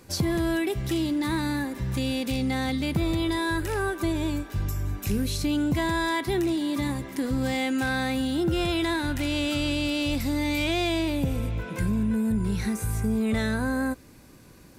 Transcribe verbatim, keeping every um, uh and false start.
छोड़ के ना तेरे नाल रहना होवे, तू श्रृंगार मेरा तू है माई गहना वे है, दोनों ने हंसना।